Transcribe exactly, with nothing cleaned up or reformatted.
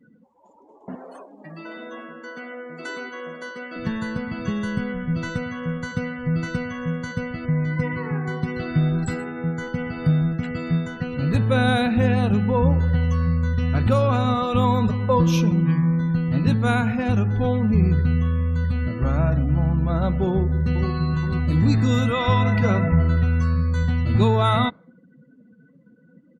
And if I had a boat, I'd go out on the ocean. And if I had a pony, I'd ride him on my boat. And we could all together go out.